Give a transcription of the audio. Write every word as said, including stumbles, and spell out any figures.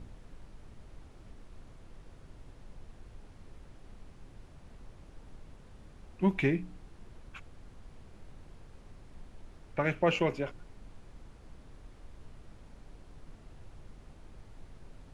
Ok. T'arrives pas à choisir.